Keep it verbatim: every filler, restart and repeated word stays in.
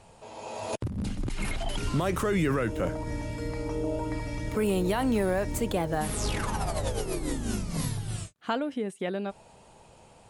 Micro Europa. Bringing young Europe together. Hallo, hier ist Jelena.